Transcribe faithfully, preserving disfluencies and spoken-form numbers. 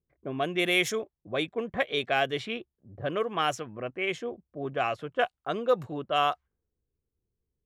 विष्णुमन्दिरेषु वैकुण्ठ एकादशी, धनुर्मासव्रतेषु पूजासु च अङ्गभूता।